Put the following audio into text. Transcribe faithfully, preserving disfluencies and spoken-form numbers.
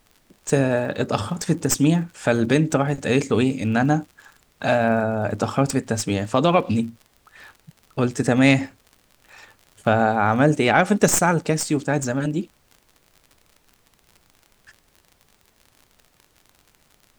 ت- اتأخرت في التسميع، فالبنت راحت قالت له ايه ان انا آه اتأخرت في التسميع فضربني. قلت تمام. فعملت ايه؟ عارف انت الساعة الكاسيو بتاعت زمان دي؟